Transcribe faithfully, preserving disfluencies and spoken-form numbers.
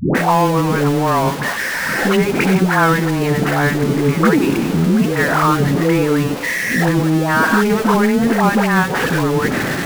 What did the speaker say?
all over the world. Medicaid empowers me and inspires me to be a great leader on the daily. And we are recording the podcast, and we're